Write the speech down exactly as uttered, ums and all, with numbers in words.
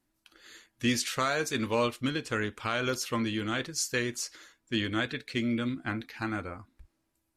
These trials involved military pilots from the United States, the United Kingdom and Canada.